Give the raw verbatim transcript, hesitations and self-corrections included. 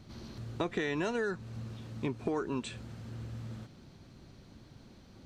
Okay, another important